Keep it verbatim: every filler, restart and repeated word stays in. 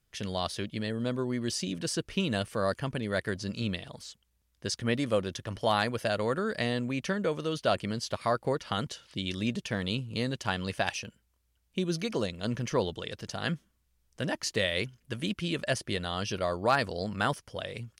lawsuit, you may remember we received a subpoena for our company records and emails. This committee voted to comply with that order, and we turned over those documents to Harcourt Hunt, the lead attorney, in a timely fashion. He was giggling uncontrollably at the time. The next day, the V P of espionage at our rival, Mouthplay,